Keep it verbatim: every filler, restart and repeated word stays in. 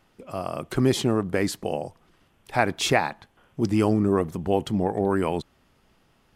uh, commissioner of baseball had a chat with the owner of the Baltimore Orioles.